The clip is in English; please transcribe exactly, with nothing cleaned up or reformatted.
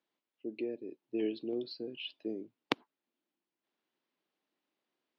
Forget it, there is no such thing.